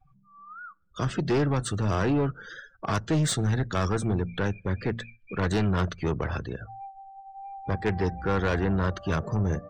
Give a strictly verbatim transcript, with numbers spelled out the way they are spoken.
काफी देर बाद सुधा आई और आते ही सुनहरे कागज में लिपटा एक पैकेट राजेंद्र नाथ की ओर बढ़ा दिया। पैकेट देखकर राजेंद्र नाथ की आंखों में